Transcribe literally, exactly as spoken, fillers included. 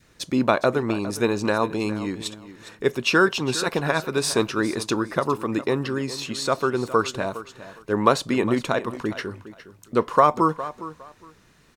be by other means than is now being used. If the church in the second half of this century is to recover from the injuries she suffered in the first half, there must be a new type of preacher. The proper